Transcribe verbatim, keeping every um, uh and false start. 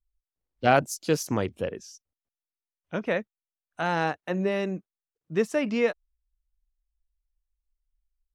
That's just my place. Okay. Uh, and then this idea